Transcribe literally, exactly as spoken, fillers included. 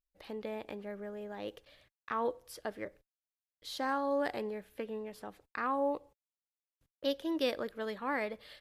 independent and you're really like out of your shell and you're figuring yourself out, it can get like really hard